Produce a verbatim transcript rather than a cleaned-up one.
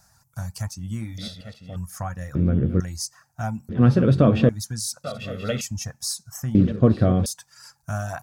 uh, Ketty used yeah, Ketty, on Friday on the moment of release. Um, and I said at the start of the show, this was a relationships themed podcast. Uh,